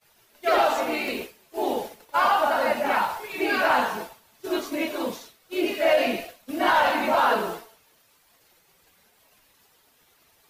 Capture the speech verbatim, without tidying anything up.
Ποιος που από τα παιδιά πειράζουν τους μυθούς ή θέλει να επιβάλλουν.